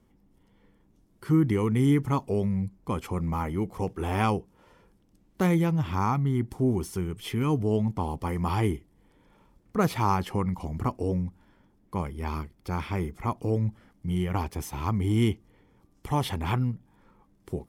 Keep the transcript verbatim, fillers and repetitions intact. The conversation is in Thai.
คือเดี๋ยวนี้พระองค์ก็ชนมายุครบแล้วแต่ยังหามีผู้สืบเชื้อวงต่อไปไหมประชาชนของพระองค์ก็อยากจะให้พระองค์มีราชสามีเพราะฉะนั้นพวก